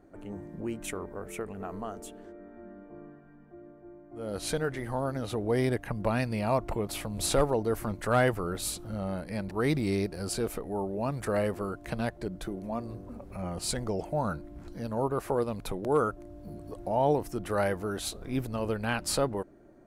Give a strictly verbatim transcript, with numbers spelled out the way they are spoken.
In weeks or, or certainly not months. The Synergy horn is a way to combine the outputs from several different drivers uh, and radiate as if it were one driver connected to one uh, single horn. In order for them to work, all of the drivers, even though they're not subwoofer,